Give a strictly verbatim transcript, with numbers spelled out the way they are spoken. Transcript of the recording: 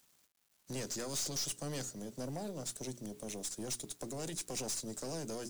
Нет, я вас слышу с помехами. Это нормально? Скажите мне, пожалуйста. Я что-то... Поговорите, пожалуйста, Николай. Давайте